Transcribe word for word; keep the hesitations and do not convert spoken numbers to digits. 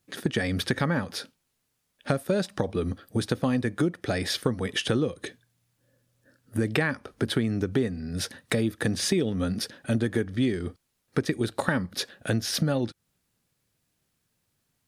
for James to come out. Her first problem was to find a good place from which to look. The gap between the bins gave concealment and a good view, but it was cramped and smelled.